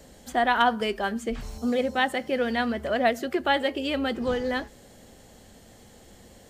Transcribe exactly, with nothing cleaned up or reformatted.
सारा आप गए काम से, और मेरे पास आके रोना मत, और हर्षू के पास आके ये मत बोलना